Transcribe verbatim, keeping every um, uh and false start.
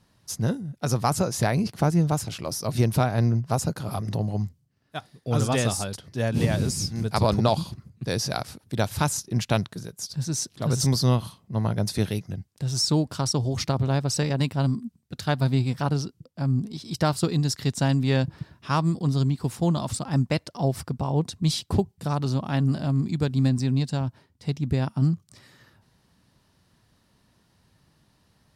Ne? Also Wasser ist ja eigentlich quasi ein Wasserschloss. Auf jeden Fall ein Wassergraben drumherum. Ja, ohne also Wasser der ist, halt. Der leer ist. Mit aber so noch. Der ist ja wieder fast instand gesetzt. Das ist, ich glaube, jetzt ist, muss noch, noch mal ganz viel regnen. Das ist so krasse Hochstapelei, was der Janik gerade betreibt, weil wir hier gerade, ähm, ich, ich darf so indiskret sein, wir haben unsere Mikrofone auf so einem Bett aufgebaut. Mich guckt gerade so ein ähm, überdimensionierter Teddybär an.